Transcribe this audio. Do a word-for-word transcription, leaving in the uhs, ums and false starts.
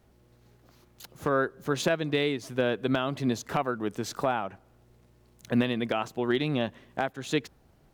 For, for seven days, the, the mountain is covered with this cloud. And then in the gospel reading, uh, after six